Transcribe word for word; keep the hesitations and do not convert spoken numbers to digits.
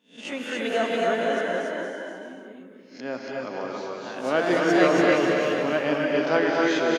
Yeah, I was. When I think of when I, and, and Tiger Fish